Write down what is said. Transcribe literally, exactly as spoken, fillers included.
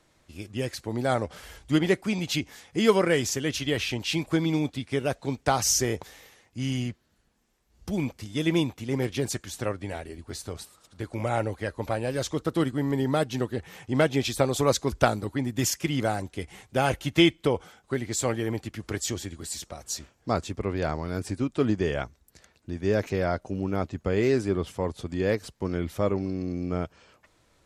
di Expo Milano duemilaquindici, e io vorrei, se lei ci riesce in cinque minuti, che raccontasse i punti, gli elementi, le emergenze più straordinarie di questo decumano che accompagna gli ascoltatori. Quindi immagino che immagino ci stanno solo ascoltando, quindi descriva anche da architetto quelli che sono gli elementi più preziosi di questi spazi. Ma ci proviamo. Innanzitutto l'idea l'idea che ha accomunato i paesi e lo sforzo di Expo nel fare un